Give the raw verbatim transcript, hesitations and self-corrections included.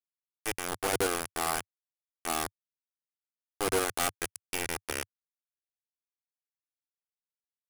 whether or not um, whether or not the candidate